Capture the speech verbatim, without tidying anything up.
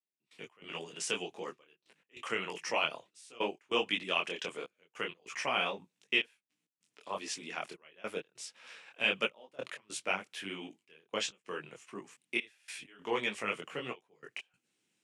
a criminal in a civil court, but a criminal trial. So it will be the object of a, a criminal trial if, obviously, you have the right evidence. Uh, but all that comes back to the question of burden of proof. If you're going in front of a criminal court,